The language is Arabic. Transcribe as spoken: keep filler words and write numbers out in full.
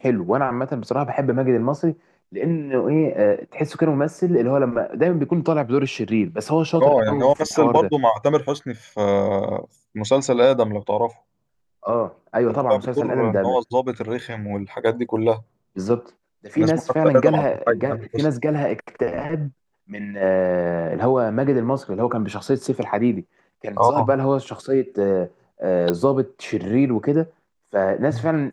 حلو. وانا عامه بصراحه بحب ماجد المصري، لانه ايه، آه، تحسه كده ممثل اللي هو لما دايما بيكون طالع بدور الشرير، بس هو شاطر اه يعني قوي هو في مثل الحوار ده. برضه مع تامر حسني في في مسلسل آدم لو تعرفه. اه ايوه كان طبعا، طالع مسلسل بدور ادم ان هو ده الضابط الرخم والحاجات دي كلها. بالظبط. ده في كان اسمه ناس حتى فعلا آدم عبد جالها الحي جا تامر في حسني. ناس جالها اكتئاب من آه، اللي هو ماجد المصري اللي هو كان بشخصيه سيف الحديدي. كان ظاهر اه بقى اللي هو شخصيه آه، آه، ضابط شرير وكده. فناس فعلا